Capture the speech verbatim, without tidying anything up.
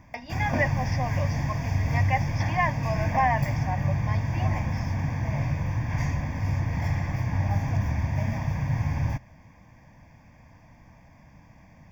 gallinas dejó solos porque tenía que asistir al coro para rezar los maitines.